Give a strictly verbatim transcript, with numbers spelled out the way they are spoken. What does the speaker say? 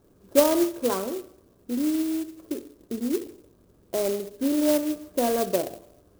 John Clang, Lee Kip Lee and William Shellabear.